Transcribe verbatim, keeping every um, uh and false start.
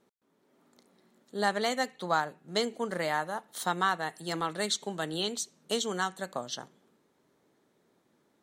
La bleda actual, ben conreada, femada i amb els recs convenients, és una altra cosa.